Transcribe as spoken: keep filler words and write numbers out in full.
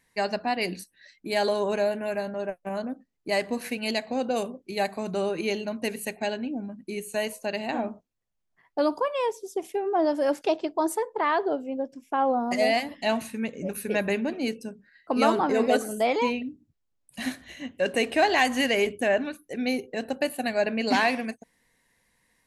pegar os aparelhos. E ela orando, orando, orando. E aí, por fim, ele acordou. E acordou e ele não teve sequela nenhuma. Isso é história Ah, real. eu não conheço esse filme, mas eu eu fiquei aqui concentrado ouvindo tu falando. É, é um filme, e o filme é bem bonito. E Como é o eu, nome eu mesmo dele? gostei. Eu tenho que olhar direito. Eu, não- me- eu tô pensando agora, Milagre, mas